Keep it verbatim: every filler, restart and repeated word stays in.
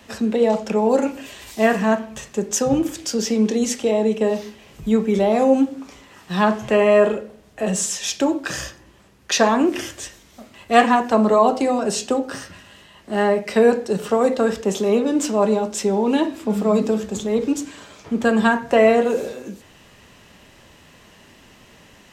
Beat Rohrer, er hat den Zunft zu seinem dreissigjährigen Jubiläum hat er ein Stück geschenkt. Er hat am Radio ein Stück äh, gehört, «Freut euch des Lebens», Variationen von «Freut euch des Lebens». Und dann hat er